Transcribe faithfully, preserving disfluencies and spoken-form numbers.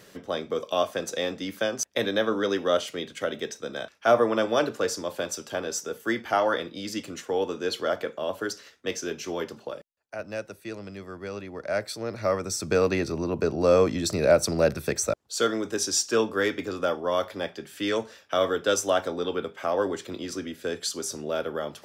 playing both offense and defense, and it never really rushed me to try to get to the net. However, when I wanted to play some offensive tennis, the free power and easy control that this racket offers makes it a joy to play. At net, the feel and maneuverability were excellent. However, the stability is a little bit low. You just need to add some lead to fix that. Serving with this is still great because of that raw connected feel. However, it does lack a little bit of power, which can easily be fixed with some lead around